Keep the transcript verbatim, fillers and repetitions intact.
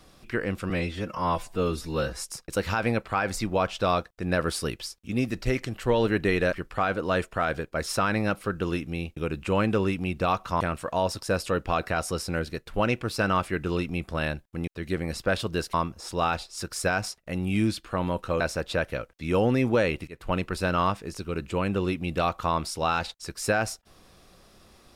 Keep your information off those lists. It's like having a privacy watchdog that never sleeps. You need to take control of your data, your private life private, by signing up for Delete Me. You go to join delete me dot com. For all Success Story podcast listeners, get twenty percent off your Delete Me plan when you, they're giving a special discount slash success and use promo code S at checkout. The only way to get twenty percent off is to go to join delete me dot com slash success.